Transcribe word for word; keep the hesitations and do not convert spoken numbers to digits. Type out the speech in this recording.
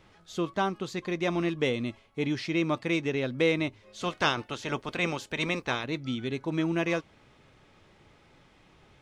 soltanto se crediamo nel bene, e riusciremo a credere al bene soltanto se lo potremo sperimentare e vivere come una realtà.